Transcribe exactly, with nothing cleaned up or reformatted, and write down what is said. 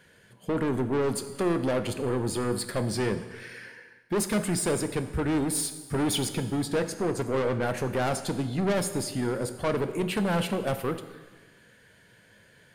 holder of the world's third largest oil reserves, comes in. This country says it can produce, producers can boost exports of oil and natural gas to the U S this year as part of an international effort